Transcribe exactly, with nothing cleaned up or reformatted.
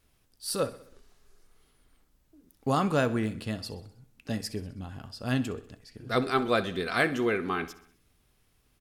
So, well, I'm glad we didn't cancel Thanksgiving at my house. I enjoyed Thanksgiving. I'm, I'm glad you did. I enjoyed it at mine.